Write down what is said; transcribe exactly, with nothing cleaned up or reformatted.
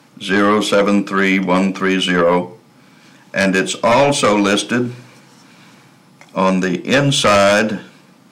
zero seven three one three zero, and it's also listed on the inside